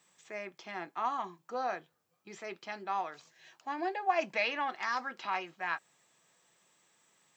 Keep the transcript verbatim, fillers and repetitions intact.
Save ten. Oh, good. You saved ten dollars. Well, I wonder why they don't advertise that.